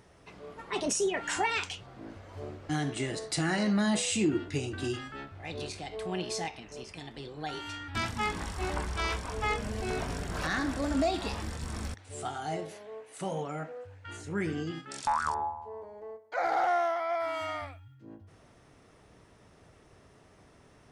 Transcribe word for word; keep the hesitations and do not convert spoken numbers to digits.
I can see your crack. I'm just tying my shoe, Pinky. Reggie's got twenty seconds. He's gonna be late. I'm gonna make it. Five, four, three.